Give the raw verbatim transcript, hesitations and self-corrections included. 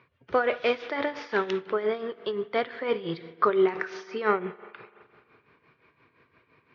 Por esta razón pueden interferir con la acción